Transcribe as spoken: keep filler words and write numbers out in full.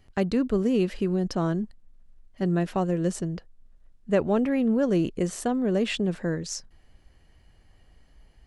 I do believe," he went on, and my father listened, "that Wandering Willie is some relation of hers."